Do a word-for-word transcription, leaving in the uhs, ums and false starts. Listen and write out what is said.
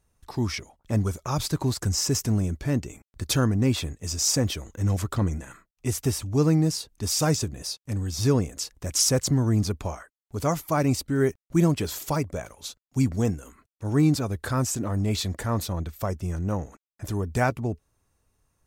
crucial. And with obstacles consistently impending, determination is essential in overcoming them. It's this willingness, decisiveness, and resilience that sets Marines apart. With our fighting spirit, we don't just fight battles, we win them. Marines are the constant our nation counts on to fight the unknown. And through adaptable